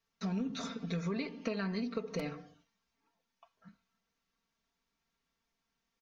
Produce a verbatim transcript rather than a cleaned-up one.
En outre de voler tel un hélicoptère.